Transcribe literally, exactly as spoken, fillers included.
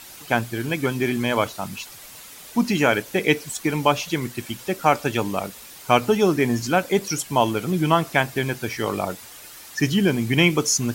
kentlerine gönderilmeye başlanmıştı. Bu ticarette Etrüsklerin başlıca müttefiki de Kartacalılardı. Kartacalı denizciler Etrüsk mallarını Yunan kentlerine taşıyorlardı. Sicilya'nın güneybatısında